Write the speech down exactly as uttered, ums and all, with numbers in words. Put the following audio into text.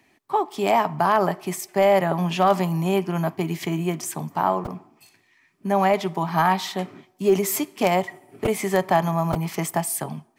Qual que é a bala que espera um jovem negro na periferia de São Paulo? Não é de borracha e ele sequer precisa estar numa manifestação.